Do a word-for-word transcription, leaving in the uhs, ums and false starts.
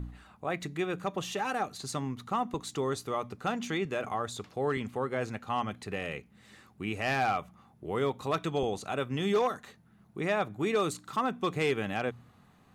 I'd like to give a couple shout outs to some comic book stores throughout the country that are supporting Four Guys in a Comic today. We have Royal Collectibles out of New York. We have Guido's Comic Book Haven out of